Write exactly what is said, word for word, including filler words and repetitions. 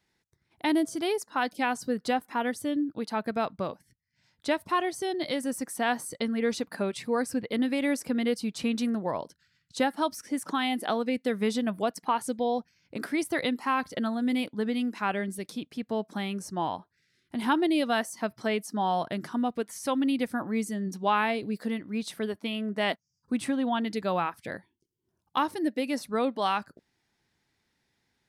And in today's podcast with Jeff Patterson, we talk about both. Jeff Patterson is a success and leadership coach who works with innovators committed to changing the world. Jeff helps his clients elevate their vision of what's possible, increase their impact, and eliminate limiting patterns that keep people playing small. And how many of us have played small and come up with so many different reasons why we couldn't reach for the thing that we truly wanted to go after? Often the biggest roadblock